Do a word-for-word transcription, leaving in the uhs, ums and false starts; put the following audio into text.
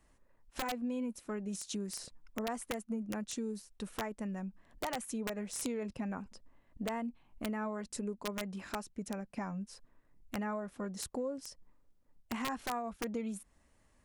Five minutes for this juice. Orestes did not choose to frighten them. Let us see whether Cyril cannot. Then an hour to look over the hospital accounts. An hour for the schools. A half hour for the res-